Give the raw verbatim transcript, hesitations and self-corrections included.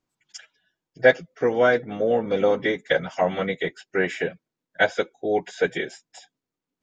That would provide more melodic and harmonic expression, as the quote suggests.